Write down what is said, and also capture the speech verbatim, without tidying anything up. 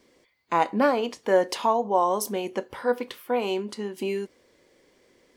At night, the tall walls made the perfect frame to view